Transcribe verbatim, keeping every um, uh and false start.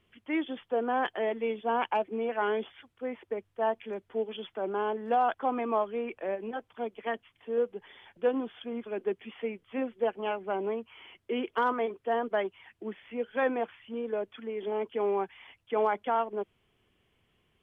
inviter justement euh, les gens à venir à un souper spectacle pour justement là commémorer euh, notre gratitude de nous suivre depuis ces dix dernières années et en même temps ben aussi remercier là tous les gens qui ont qui ont à cœur notre